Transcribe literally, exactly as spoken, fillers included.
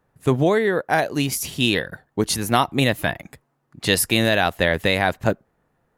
The Warrior, at least here, which does not mean a thing, just getting that out there, they have put